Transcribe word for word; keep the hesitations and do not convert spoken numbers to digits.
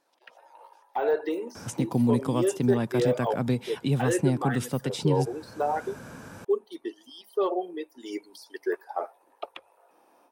vlastně komunikovat s těmi lékaři tak, aby je vlastně jako dostatečně